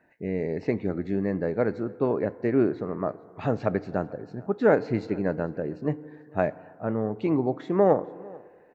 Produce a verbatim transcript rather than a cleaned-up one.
えー、せんきゅうひゃくじゅうねんだいからずっとやってる、その、まあ、反差別団体ですね。こっちは政治的な団体ですね。はい。あの、キング牧師も、